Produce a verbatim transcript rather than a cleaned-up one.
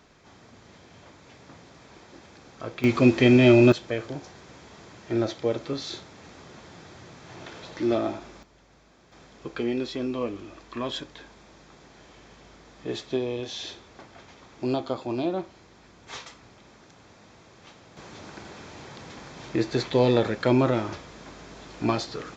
Aquí contiene un espejo en las puertas. La, lo que viene siendo el closet. Este es una cajonera. Esta es toda la recámara master.